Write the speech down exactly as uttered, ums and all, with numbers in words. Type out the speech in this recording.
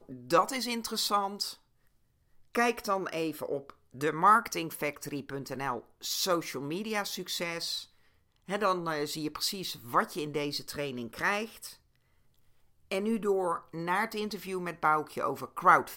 Dat is interessant. Kijk dan even op de marketingfactory punt n l social media succes. He, dan uh, zie je precies wat je in deze training krijgt. En nu door naar het interview met Boukje over crowdfunding.